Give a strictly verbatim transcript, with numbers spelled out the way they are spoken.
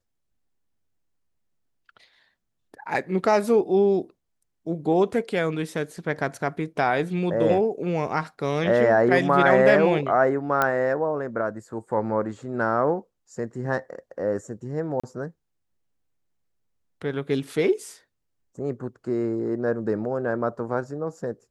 Ah, no caso, o, o Gota, que é um dos sete pecados capitais, É, mudou um é, arcanjo aí pra o ele virar um Mael, demônio. aí o Mael, ao lembrar de sua forma original, sente, re- é, sente remorso, né? Pelo que ele fez? Sim, porque ele não era um demônio, aí matou vários inocentes.